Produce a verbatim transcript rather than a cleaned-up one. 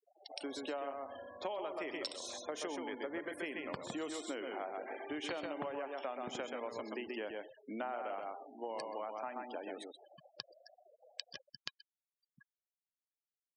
Du ska tala till oss personligt där vi befinner oss just nu, Herre. Du känner våra hjärtan, du känner vad som ligger nära våra tankar just.